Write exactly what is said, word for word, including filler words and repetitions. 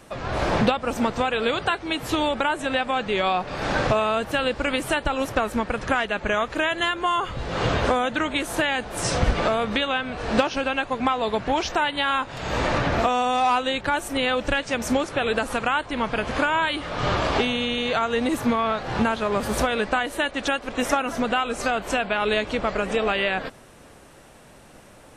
Dobro smo otvorili utakmicu, Brazil je vodio cijeli prvi set, ali uspjeli smo pred kraj da preokrenemo. Drugi set, bilo je, došlo je do nekog malog opuštanja, ali kasnije u trećem smo uspjeli da se vratimo pred kraj, i, ali nismo nažalost osvojili taj set, i četvrti stvarno smo dali sve od sebe, ali ekipa Brazila je